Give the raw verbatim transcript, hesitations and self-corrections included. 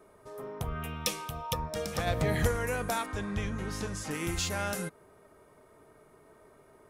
Have you heard about the new sensation?